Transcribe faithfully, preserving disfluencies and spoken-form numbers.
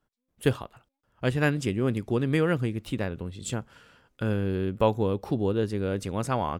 最好的了，而且它能解决问题。国内没有任何一个替代的东西，像呃，包括库珀的这个景光纱网，